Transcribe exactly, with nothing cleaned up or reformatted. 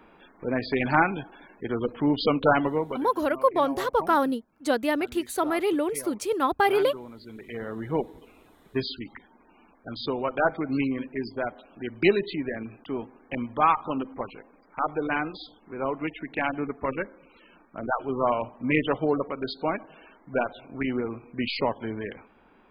When I say in hand, it was approved some time ago. But हम घर को बंधा पकाओनी जदि आमे ठीक समय रे लोन सुझी न पारिले. In the air, we hope this week. And so what that would mean is that the ability then to embark on the project, have the lands without which we can't do the project, and that was our major hold up at this point, that we will be shortly there.